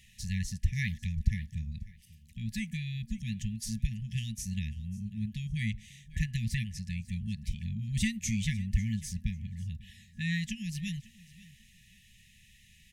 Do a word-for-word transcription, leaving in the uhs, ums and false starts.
实在是太高太高了。哦，这个不管从职棒或看到职篮，我我们都会看到这样子的一个问题。我先举一下我们台湾的职棒好了哈，呃，中华职棒。